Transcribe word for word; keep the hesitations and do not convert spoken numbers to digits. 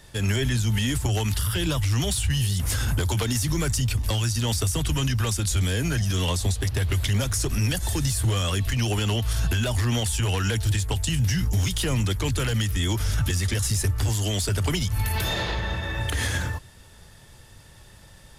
Annuel Les Oubliés, forum très largement suivi. La compagnie Zygomatic en résidence à Saint-Aubin-du-Plain cette semaine. Elle y donnera son spectacle Climax mercredi soir. Et puis nous reviendrons largement sur l'actualité sportive du week-end. Quant à la météo, les éclaircies se poseront cet après-midi.